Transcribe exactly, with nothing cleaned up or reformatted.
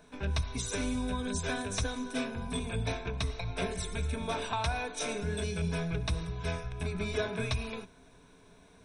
You say you wanna start something new, and it's breaking my heart to leave. Baby, I'm breathing.